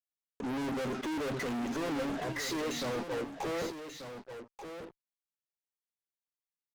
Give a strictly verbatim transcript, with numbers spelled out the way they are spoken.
l'obertura que hi dóna accés al balcó